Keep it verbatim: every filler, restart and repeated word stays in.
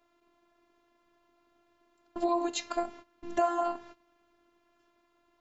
Вовочка, да.